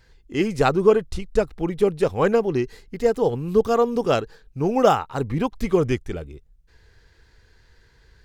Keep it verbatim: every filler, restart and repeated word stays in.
এই জাদুঘরের ঠিকঠাক পরিচর্যা হয় না বলে এটা এত অন্ধকার অন্ধকার, নোংরা আর বিরক্তিকর দেখতে লাগে।